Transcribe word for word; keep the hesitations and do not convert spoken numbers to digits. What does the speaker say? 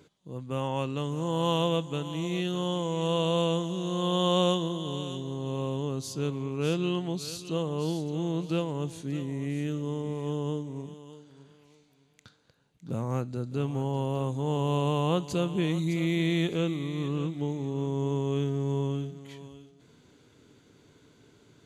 وبعلها وبنيها وسر المستودع فيها بعدد ما أحاط به علمك